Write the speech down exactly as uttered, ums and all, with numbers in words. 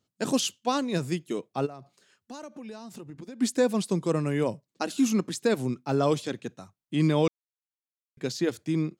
Έχω σπάνια δίκιο, αλλά πάρα πολλοί άνθρωποι που δεν πιστεύαν στον κορονοϊό αρχίζουν να πιστεύουν, αλλά όχι αρκετά. Είναι όλη η διαδικασία αυτή